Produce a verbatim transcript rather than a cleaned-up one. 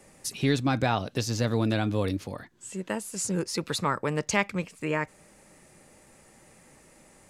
Here's my ballot. This is everyone that I'm voting for. See, that's the super smart. When the tech makes the act.